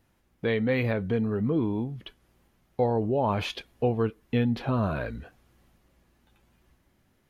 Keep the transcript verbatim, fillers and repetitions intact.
They may have been removed or washed over in time.